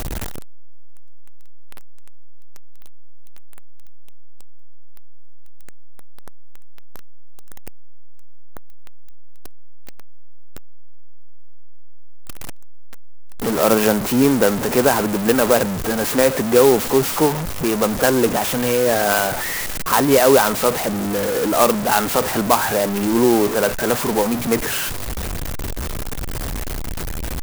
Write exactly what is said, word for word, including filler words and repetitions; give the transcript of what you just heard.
الارجنتين ده انت كده هتجيب لنا برد. انا سمعت الجو في كوسكو بيبقى متلج عشان هي عالية قوي عن سطح الارض، عن سطح البحر، يعني يقولوا تلاتة آلاف واربعمية متر.